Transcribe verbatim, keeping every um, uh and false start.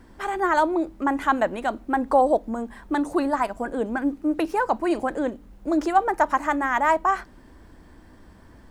พัฒนาแล้วมึงมันทำแบบนี้กับมันโกหกมึงมันคุยไลน์กับคนอื่นมันไปเที่ยวกับผู้หญิงคนอื่นมึงคิดว่ามันจะพัฒนาได้ปะ